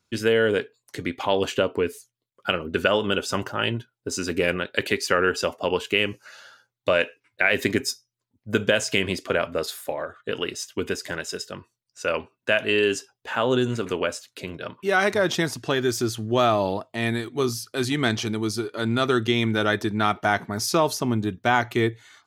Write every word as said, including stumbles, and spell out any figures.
is there that could be polished up with, I don't know, development of some kind. This is, again, a Kickstarter self-published game, but I think it's the best game he's put out thus far, at least with this kind of system. So that is Paladins of the West Kingdom. Yeah, I got a chance to play this as well. And it was, as you mentioned, it was another game that I did not back myself. Someone did back it.